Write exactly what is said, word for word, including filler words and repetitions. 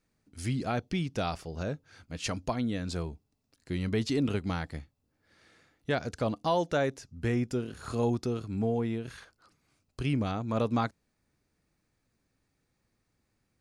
V I P-tafel, hè? Met champagne en zo. Kun je een beetje indruk maken. Ja, het kan altijd beter, groter, mooier. Prima, maar dat maakt